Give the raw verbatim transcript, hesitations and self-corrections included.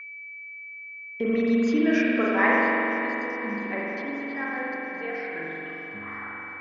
Im medizinischen Bereich ist es um die I T-Sicherheit sehr schlecht.